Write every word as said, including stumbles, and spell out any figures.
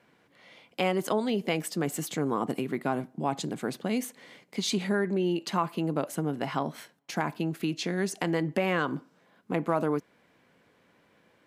And it's only thanks to my sister-in-law that Avery got a watch in the first place, because she heard me talking about some of the health tracking features, and then bam, my brother was